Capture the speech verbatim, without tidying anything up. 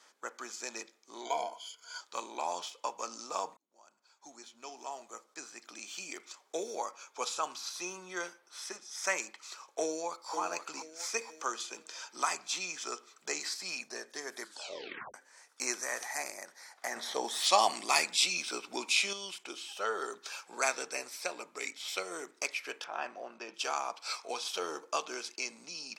represented loss, the loss of a loved one who is no longer physically here, or for some senior saint or chronically sick person like Jesus, they see that their departure is at hand. And so some, like Jesus, will choose to serve rather than celebrate, serve extra time on their jobs, or serve others in need